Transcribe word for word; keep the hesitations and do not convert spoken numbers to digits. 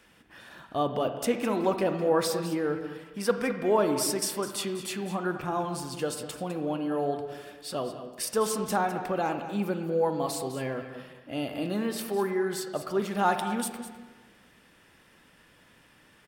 Uh, but taking a look at Morrison here, he's a big boy. He's six foot two, two hundred pounds, is just a twenty-one-year-old. So still some time to put on even more muscle there. And, and in his four years of collegiate hockey, he was